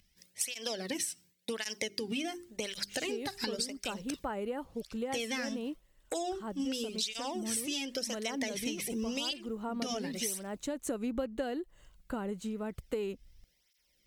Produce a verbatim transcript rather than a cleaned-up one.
cien dólares durante tu vida de los treinta a los setenta. Te dan un millón ciento setenta y seis mil dólares. जेवणाच्या चवीबद्दल काळजी वाटते.